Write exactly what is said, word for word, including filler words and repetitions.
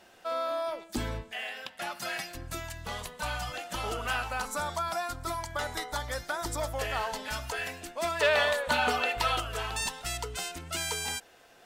El café tostado y con una taza para el trompetista que está sofocado. El café.